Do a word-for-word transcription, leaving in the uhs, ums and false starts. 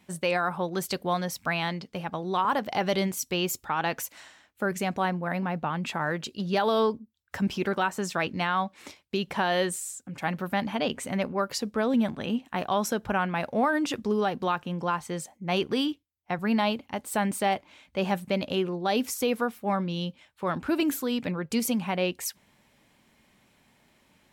They are a holistic wellness brand. They have a lot of evidence-based products. For example, I'm wearing my Bon Charge yellow computer glasses right now because I'm trying to prevent headaches, and it works brilliantly. I also put on my orange blue light blocking glasses nightly, every night at sunset. They have been a lifesaver for me for improving sleep and reducing headaches.